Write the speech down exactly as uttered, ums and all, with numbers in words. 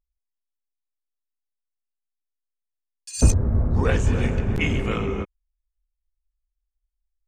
Resident Evil.